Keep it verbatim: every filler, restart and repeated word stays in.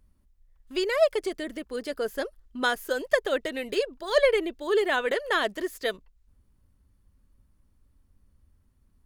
వినాయక చతుర్థి పూజ కోసం మా సొంత తోట నుండి బోలెడన్ని పూలు రావడం నా అదృష్టం.